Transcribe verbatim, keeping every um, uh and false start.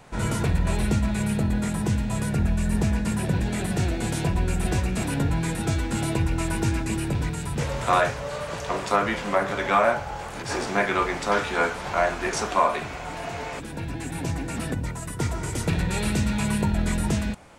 Hi, I'm Toby from Banco de Gaia. This is Megadog in Tokyo, and it's a party.